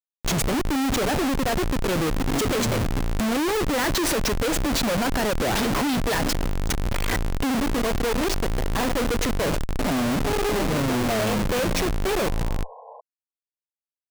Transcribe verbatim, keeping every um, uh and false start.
Sistemul niciodată deputatul cu trebuie. Citește. Nu îmi place să citesc pe cineva care doare. Cui îi place? Indică o promiște, altfel te citesc. Deci, te rog.